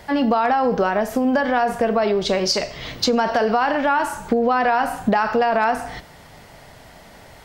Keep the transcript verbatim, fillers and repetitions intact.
બાળાઓ દ્વારા સુંદર રાસ ગરબા યોજાય છે, જેમાં તલવાર રાસ, ભૂવા રાસ, ડાકલા રાસ,